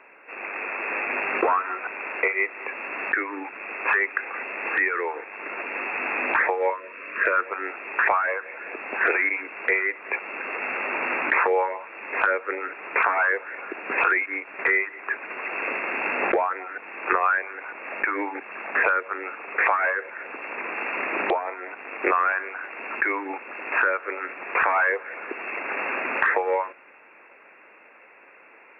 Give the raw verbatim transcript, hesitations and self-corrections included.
one eight two six zero four seven five three eight four seven five three eight one nine two seven five one nine two seven five four